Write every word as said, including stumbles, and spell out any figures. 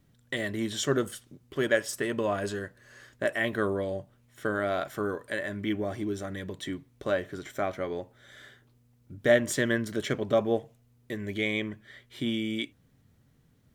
and he just sort of played that stabilizer, that anchor role for uh, for Embiid while he was unable to play because of foul trouble. Ben Simmons, the triple-double in the game. He